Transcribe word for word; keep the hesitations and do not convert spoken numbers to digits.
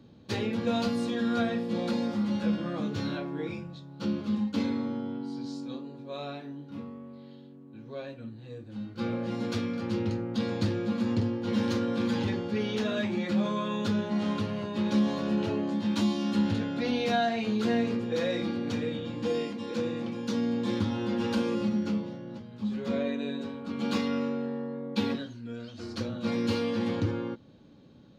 Now you got your rifle, never on that range. It's just nothing fine, it's right on heaven right. Yippee-yi-yi ho, yippee-yi-yi hey, hey, hey, hey, hey. It's right in, in the sky.